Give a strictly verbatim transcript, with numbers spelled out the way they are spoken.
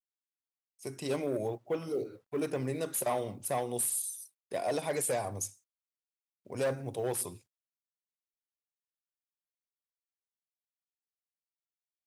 ست ايام، وكل كل تمرينه بساعه، ساعه ونص، يعني اقل حاجه ساعه مثلا، ولعب متواصل.